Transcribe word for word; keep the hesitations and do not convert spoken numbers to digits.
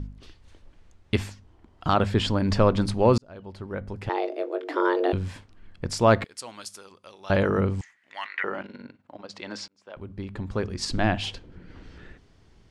if artificial intelligence was able to replicate, it would kind of, it's like, it's almost a, a layer of wonder and almost innocence that would be completely smashed.